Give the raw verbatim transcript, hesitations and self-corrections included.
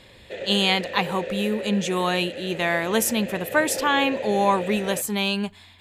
And I hope you enjoy either listening for the first time or re-listening